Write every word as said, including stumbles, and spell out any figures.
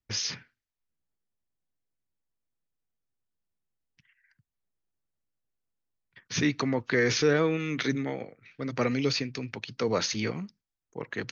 Pues, sí, como que sea un ritmo, bueno, para mí lo siento un poquito vacío, porque